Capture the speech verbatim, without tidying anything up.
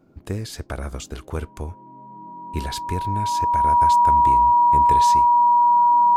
separados del cuerpo y las piernas separadas también entre sí.